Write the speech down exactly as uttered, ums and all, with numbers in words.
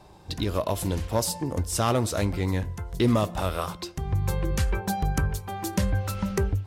ihre offenen Posten und Zahlungseingänge immer parat.